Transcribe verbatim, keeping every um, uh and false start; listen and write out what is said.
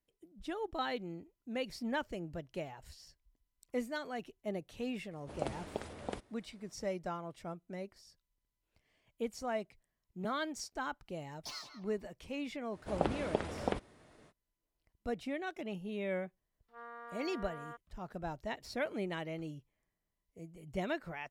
Joe Biden makes nothing but gaffes. It's not like an occasional gaffe, which you could say Donald Trump makes. It's like nonstop gaffes with occasional coherence. But you're not going to hear anybody talk about that. Certainly not any Democrats